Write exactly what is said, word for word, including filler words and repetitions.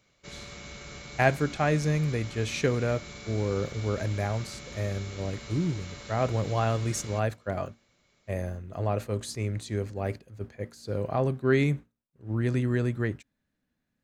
advertising. They just showed up or were announced and were like, ooh, and the crowd went wild, at least the live crowd. And a lot of folks seem to have liked the pick. So I'll agree. Really, really great.